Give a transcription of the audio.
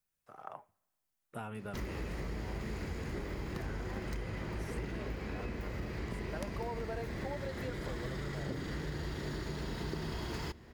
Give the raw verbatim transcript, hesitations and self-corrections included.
Wow. A mí también, weón. Ya. Sí, me encanta. Sí, también cómo preparar, cómo prendí el fuego, lo primero.